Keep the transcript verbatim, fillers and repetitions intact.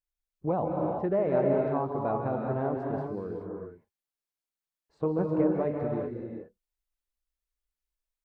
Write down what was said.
Well, today I will talk about how to pronounce this word. So let's get right to it.